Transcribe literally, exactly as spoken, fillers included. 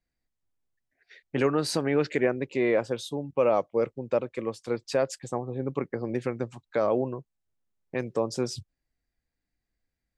Y luego unos amigos querían de que hacer Zoom para poder juntar que los tres chats que estamos haciendo porque son diferentes enfoques cada uno. Entonces,